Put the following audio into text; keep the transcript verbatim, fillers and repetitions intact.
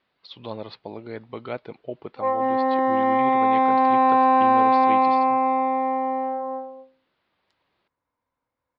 Судан располагает богатым опытом в области урегулирования конфликтов и миростроительства.